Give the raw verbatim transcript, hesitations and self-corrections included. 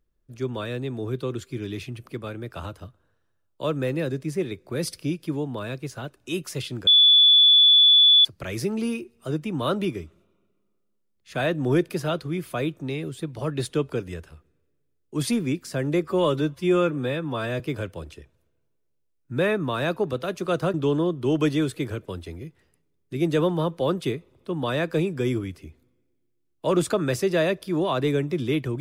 जो माया ने मोहित और उसकी रिलेशनशिप के बारे में कहा था, और मैंने अदिति से रिक्वेस्ट की कि वो माया के साथ एक सेशन कर। सरप्राइजिंगली अदिति मान भी गई। शायद मोहित के साथ हुई फाइट ने उसे बहुत डिस्टर्ब कर दिया था। उसी वीक संडे को अदिति और मैं माया के घर पहुंचे। मैं माया को बता चुका था दोनों दो बजे उसके घर पहुंचेंगे, लेकिन जब हम वहां पहुंचे तो माया कहीं गई हुई थी और उसका मैसेज आया कि वो आधे घंटे लेट होगी।